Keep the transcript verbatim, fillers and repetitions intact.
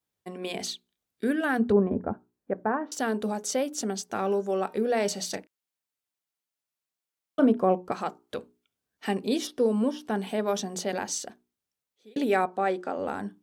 mies. Yllään tunika ja päässään tuhatseitsemänsataaluvulla yleisessä kolmikolkkahattu. Hän istuu mustan hevosen selässä, hiljaa paikallaan,